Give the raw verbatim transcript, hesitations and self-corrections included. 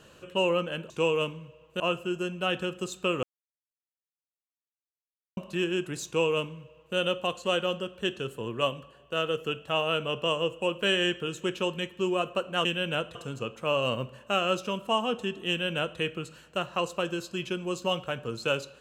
Florum and Storum, Arthur the knight of the Spurum did restore 'em. Then a pox light on the pitiful rump, that a third time above poured vapors, which old Nick blew out, but now in and out turns of Trump. As John farted in and out tapers, the house by this legion was long time possessed.